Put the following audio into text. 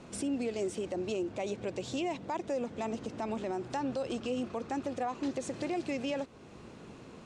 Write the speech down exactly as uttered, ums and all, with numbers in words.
sin violencia, y también calles protegidas es parte de los planes que estamos levantando y que es importante el trabajo intersectorial que hoy día los